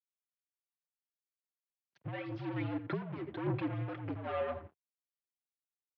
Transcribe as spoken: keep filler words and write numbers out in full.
Найди на ютубе Дугин в оригинале.